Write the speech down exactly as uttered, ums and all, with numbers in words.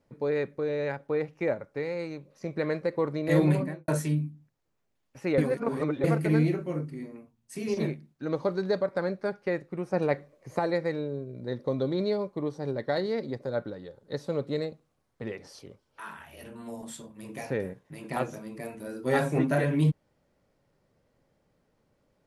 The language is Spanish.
puede, puede- puedes quedarte y simplemente Eu, me coordinemos. encanta así. Sí, el, Yo voy el a departamento, escribir porque... Sí, sí, dime. lo mejor del departamento es que cruzas la, sales del, del condominio, cruzas la calle y está la playa. Eso no tiene precio. Ah, hermoso. Me Sí. encanta, me encanta, As- me encanta. Voy a Así juntar el que mismo.